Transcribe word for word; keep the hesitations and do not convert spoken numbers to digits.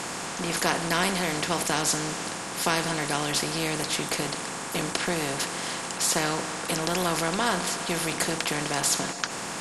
You've got nine hundred twelve thousand five hundred dollars a year that you could improve. So in a little over a month, you've recouped your investment.